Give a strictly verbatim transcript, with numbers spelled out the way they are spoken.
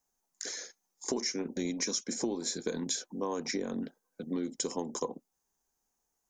Fortunately, just before this event, Ma Jian had moved to Hong Kong.